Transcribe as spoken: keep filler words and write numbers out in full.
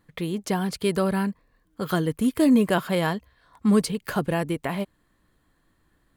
Tree جانچ کے دوران غلطی کرنے کا خیال مجھے گھبرا دیتا ہے۔